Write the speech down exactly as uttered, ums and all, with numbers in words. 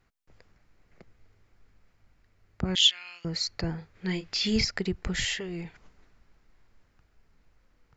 пожалуйста найди скрепыши